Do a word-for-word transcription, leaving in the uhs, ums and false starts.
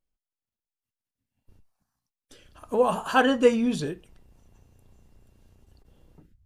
Well, how did they use it?